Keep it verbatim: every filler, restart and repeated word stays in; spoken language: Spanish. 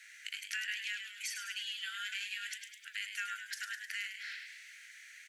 estar allá con mi sobrino. Ellos estaban justamente